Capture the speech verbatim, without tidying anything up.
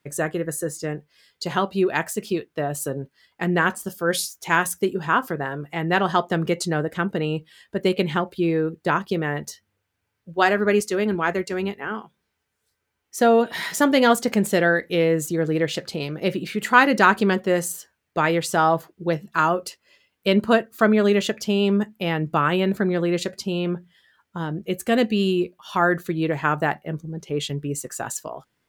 executive assistant to help you execute this. And, and that's the first task that you have for them. And that'll help them get to know the company, but they can help you document what everybody's doing and why they're doing it now. So something else to consider is your leadership team. If, if you try to document this by yourself without input from your leadership team and buy-in from your leadership team, um, it's going to be hard for you to have that implementation be successful.